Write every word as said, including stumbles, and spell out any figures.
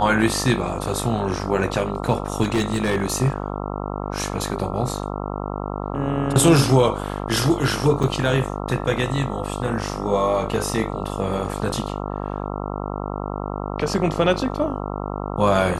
En L E C, bah de toute façon, je vois la Carmine Corp regagner la L E C. Je sais pas ce que t'en penses. De toute façon, je vois, je vois, je vois quoi qu'il arrive, peut-être pas gagner, mais en finale, je vois casser contre euh, Fnatic. Casser contre Fnatic, toi? Ouais.